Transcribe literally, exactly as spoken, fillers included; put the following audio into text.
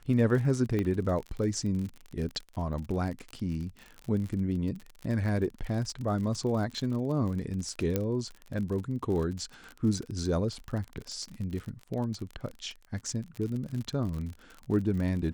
He never hesitated about placing it on a black key when convenient, and had it passed by muscle action alone in scales and broken chords, whose zealous practice in different forms of touch, accent, rhythm, and tone were demanded